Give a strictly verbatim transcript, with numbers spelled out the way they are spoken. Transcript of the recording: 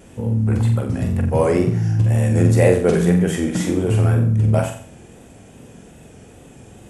principalmente. Poi eh, nel jazz per esempio si, si usa suonare il basso